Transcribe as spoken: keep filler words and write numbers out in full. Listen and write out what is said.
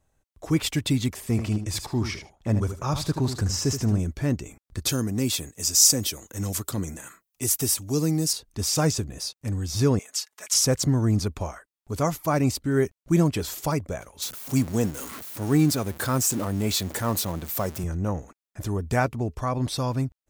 Quick strategic thinking is crucial, and with obstacles consistently impending, determination is essential in overcoming them. It's this willingness, decisiveness, and resilience that sets Marines apart. With our fighting spirit, we don't just fight battles, we win them. Marines are the constant our nation counts on to fight the unknown. And through adaptable problem solving,